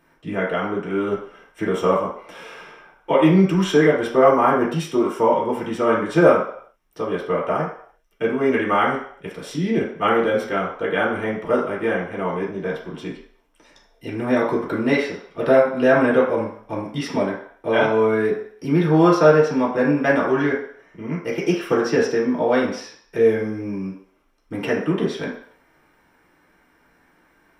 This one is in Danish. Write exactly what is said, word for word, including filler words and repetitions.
de her gamle døde filosofer. Og inden du sikkert vil spørge mig, hvad de stod for, og hvorfor de så er inviteret, så vil jeg spørge dig. Er du en af de mange, efter sigende mange danskere, der gerne vil have en bred regering hen over midten i dansk politik? Jamen nu har jeg jo gået på gymnasiet, og der lærer man netop om, om ismerne. Og ja. øh, i mit hoved så er det som at blande vand og olie. Mm. Jeg kan ikke få det til at stemme overens. Øhm, men kan du det, Svend?